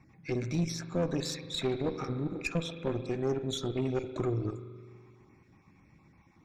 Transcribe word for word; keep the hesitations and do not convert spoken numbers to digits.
El disco decepcionó a muchos por tener un sonido crudo.